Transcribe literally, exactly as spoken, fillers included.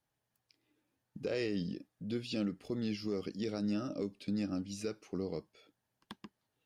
Daei devient le premier joueur iranien à obtenir un visa pour l'Europe.